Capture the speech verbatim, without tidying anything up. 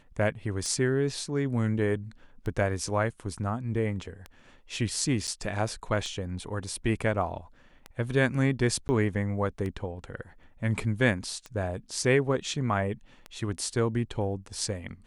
that he was seriously wounded, but that his life was not in danger. She ceased to ask questions or to speak at all, evidently disbelieving what they told her, and convinced that, say what she might, she would still be told the same.